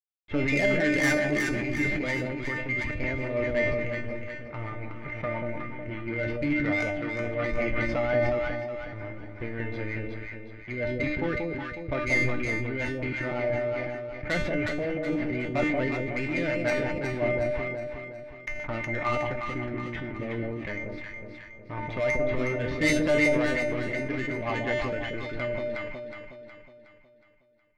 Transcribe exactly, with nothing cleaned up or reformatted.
So the other example is this way, pushing the scan loading um, from the U S B drive. So we're going to right hand side. There's a U S B port, plug in your U S B drive, press and hold the button labeled media, and that will allow um, your option to, to load things. Um, so I can load a state setting where I can load individual objects such as tone.